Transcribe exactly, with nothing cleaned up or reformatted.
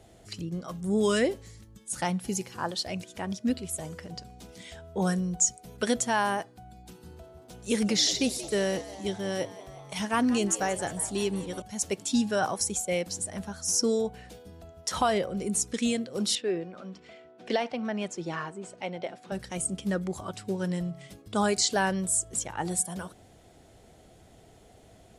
fliegen, obwohl es rein physikalisch eigentlich gar nicht möglich sein könnte. Und Britta, ihre Geschichte, ihre Herangehensweise ans Leben, ihre Perspektive auf sich selbst ist einfach so toll und inspirierend und schön. Und vielleicht denkt man jetzt so, ja, sie ist eine der erfolgreichsten Kinderbuchautorinnen Deutschlands, ist ja alles dann auch